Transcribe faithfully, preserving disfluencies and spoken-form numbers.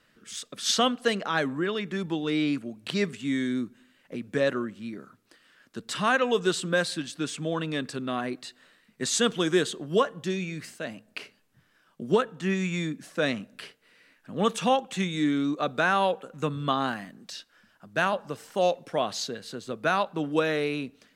something I really do believe will give you a better year. The title of this message this morning and tonight is simply this: what do you think? What do you think? I want to talk to you about the mind, about the thought processes, about the way